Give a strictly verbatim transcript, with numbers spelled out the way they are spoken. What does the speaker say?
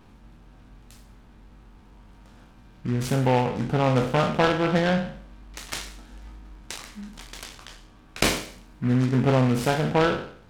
You assemble, you put on the front part of the hair, and then you can put on the second part.